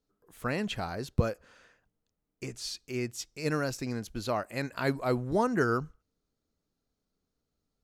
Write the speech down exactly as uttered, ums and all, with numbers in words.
franchise, but it's it's interesting and it's bizarre. And I, I wonder